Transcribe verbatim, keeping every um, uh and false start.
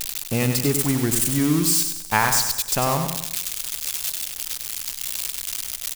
And if we refuse? Asked Tom.